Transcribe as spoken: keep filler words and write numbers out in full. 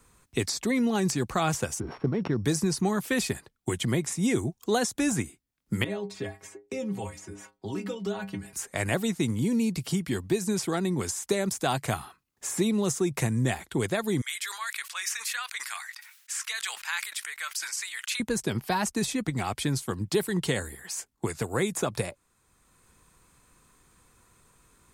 It streamlines your processes to make your business more efficient, which makes you less busy. Mail checks, invoices, legal documents, and everything you need to keep your business running with Stamps dot com. Seamlessly connect with every major marketplace and shopping cart. Schedule package pickups and see your cheapest and fastest shipping options from different carriers with rates up to